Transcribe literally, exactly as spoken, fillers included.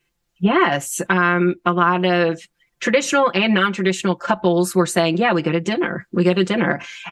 Yes. Um, a lot of traditional and non-traditional couples were saying, yeah, we go to dinner. We go to dinner.